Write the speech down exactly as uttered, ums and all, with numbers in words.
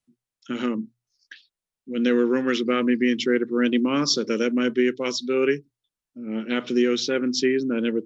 Um, when there were rumors about me being traded for Randy Moss, I thought that might be a possibility. Uh, after the oh seven season, I never